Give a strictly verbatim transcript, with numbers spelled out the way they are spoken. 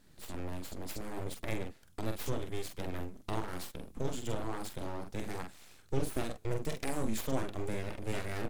som, som man snakker om i Spanien, og naturligvis bliver man overrasket, positivt overrasket over det her udfald, men det er jo historien om V R